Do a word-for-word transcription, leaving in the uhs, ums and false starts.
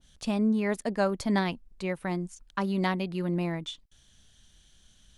Ten years ago tonight, dear friends, I united you in marriage.